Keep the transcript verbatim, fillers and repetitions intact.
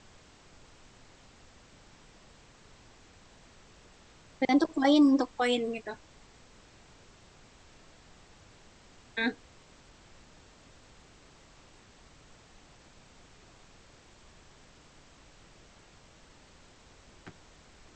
Untuk poin, untuk poin gitu. Nah.